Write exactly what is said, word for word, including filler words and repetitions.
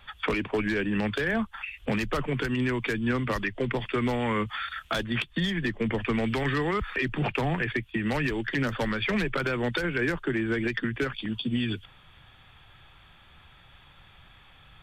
sur les produits alimentaires. On n'est pas contaminé au cadmium par des comportements euh, addictifs, des comportements dangereux. Et pourtant, effectivement, il n'y a aucune information, mais pas davantage d'ailleurs que les agriculteurs qui utilisent